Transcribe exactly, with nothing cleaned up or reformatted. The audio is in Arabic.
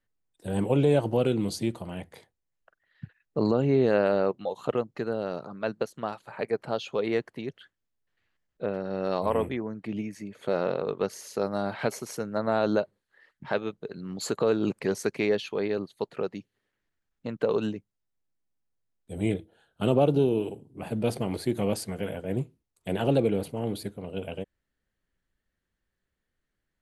تمام، قول لي ايه اخبار الموسيقى معاك؟ والله آه، مؤخرا كده عمال بسمع في حاجات عشوائية كتير. آه، مم. عربي وانجليزي، فبس انا حاسس ان انا لا حابب الموسيقى الكلاسيكية شوية الفترة دي. انت قول لي. جميل. انا برضو بحب اسمع موسيقى بس من غير اغاني، يعني اغلب اللي بسمعه موسيقى من غير اغاني.